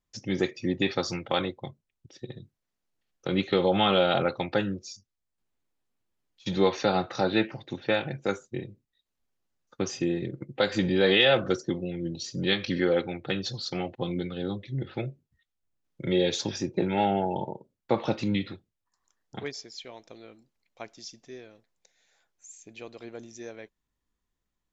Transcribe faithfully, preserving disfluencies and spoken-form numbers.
toutes mes activités, façon de parler, quoi. C'est, tandis que vraiment à la, à la campagne, tu tu dois faire un trajet pour tout faire et ça, c'est, c'est pas que c'est désagréable parce que bon, c'est des gens qui vivent à la campagne, ils sont sûrement pour une bonne raison qu'ils le font. Mais euh, je trouve que c'est tellement pas pratique du tout. Ouais. Oui, c'est sûr, en termes de praticité, euh, c'est dur de rivaliser avec.